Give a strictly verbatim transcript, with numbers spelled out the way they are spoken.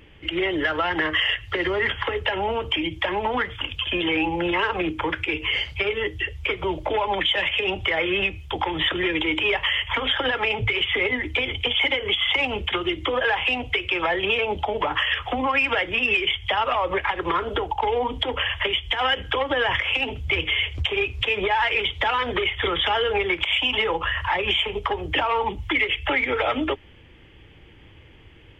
en La Habana, pero él fue tan útil, tan útil en Miami, porque él educó a mucha gente ahí con su librería. No solamente eso, él, él, ese era el centro de toda la gente que valía en Cuba. Uno iba allí, estaba Armando Couto, estaba toda la gente que, que ya estaban destrozados en el exilio, ahí se encontraban. Mire, estoy llorando.